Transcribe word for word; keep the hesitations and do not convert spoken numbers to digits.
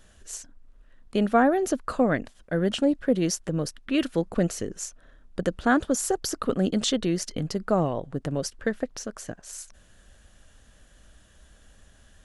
The environs of Corinth originally produced the most beautiful quinces, but the plant was subsequently introduced into Gaul with the most perfect success.